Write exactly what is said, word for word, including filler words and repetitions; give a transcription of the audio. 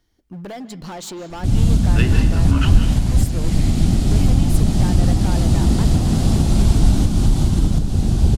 ಬ್ರಂಜ್ ಭಾಷೆಯ ವಾಗ್ಗೇಯ ಕಾರಣದ ಖುಸ್ರೋ ದೆಹಲಿ ಸುಲ್ತಾನರ ಕಾಲದ